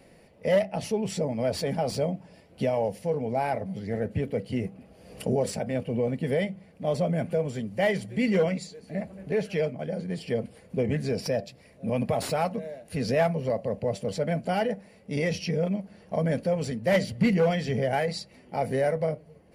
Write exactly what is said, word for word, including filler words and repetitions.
é a solução. Não é sem razão que, ao formularmos, e repito aqui, o orçamento do ano que vem, nós aumentamos em dez bilhões, né, deste ano, aliás, deste ano, dois mil e dezessete. No ano passado, fizemos a proposta orçamentária e este ano aumentamos em dez bilhões de reais a verba